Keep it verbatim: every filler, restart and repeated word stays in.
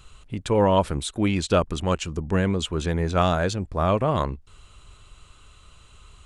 He tore off and squeezed up as much of the brim as was in his eyes and plowed on.